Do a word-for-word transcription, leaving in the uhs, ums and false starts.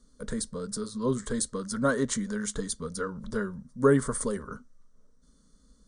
Uh, taste buds. Those those are taste buds. They're not itchy. They're just taste buds. They're they're ready for flavor.